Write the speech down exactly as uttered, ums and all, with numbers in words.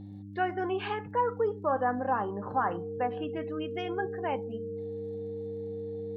Doeddwn i heb gael gwybod am rain chwaith, felly dydw i ddim yn credu.